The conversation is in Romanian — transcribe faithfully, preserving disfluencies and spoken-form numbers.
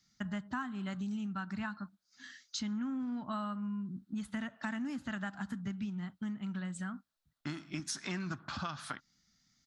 detaliile din limba greacă ce nu um, este care nu este redat atât de bine în engleză. It's in the perfect.